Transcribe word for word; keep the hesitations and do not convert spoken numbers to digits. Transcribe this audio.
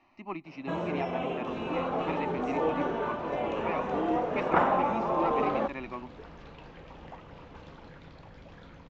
I politici dell'Ungheria all'interno dell'Unione, per esempio il diritto di voto al Consiglio europeo. Questo è una misura per rimettere le cose